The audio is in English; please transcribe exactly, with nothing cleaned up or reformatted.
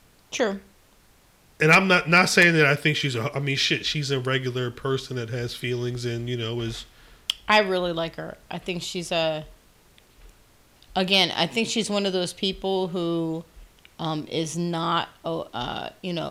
True. And I'm not, not saying that I think she's a... I mean, shit, she's a regular person that has feelings and, you know, is... I really like her. I think she's a... Again, I think she's one of those people who um, is not, uh, you know,